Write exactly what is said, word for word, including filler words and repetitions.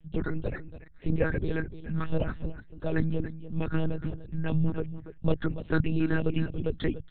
கலைஞர் மகாநதி நம்முடன் மற்றும் வசதியிலாவது இவற்றை